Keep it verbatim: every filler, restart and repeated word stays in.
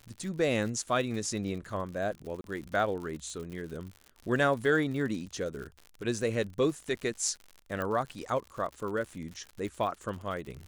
The two bands fighting this Indian combat, while the great battle raged so near them, were now very near to each other, but as they had both thickets and a rocky outcrop for refuge, they fought from hiding.